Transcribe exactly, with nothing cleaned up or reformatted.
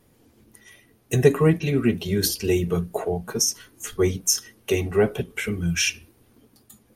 In the greatly reduced Labour caucus, Thwaites gained rapid promotion.